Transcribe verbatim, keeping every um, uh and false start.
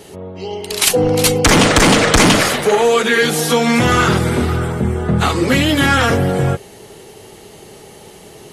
Сводит с ума, а меня